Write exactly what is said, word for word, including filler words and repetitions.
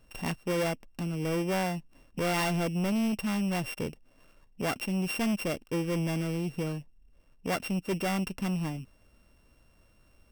halfway up on a low wall, where I had many a time rested, watching the sunset over Nunnery Hill, watching for John to come home.